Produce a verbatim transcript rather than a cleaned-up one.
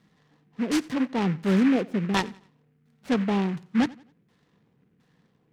Hãy thông cảm với mẹ chồng bạn. Chồng bà mất.